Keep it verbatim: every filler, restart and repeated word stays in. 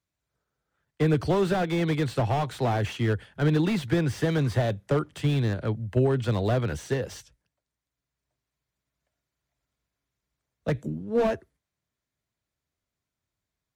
In the closeout game against the Hawks last year, I mean, at least Ben Simmons had thirteen boards and eleven assists. Like, what?